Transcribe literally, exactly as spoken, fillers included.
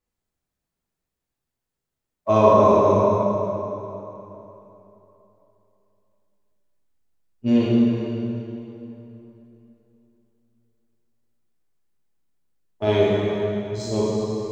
اه اه اه. امم. ايوه بالظبط.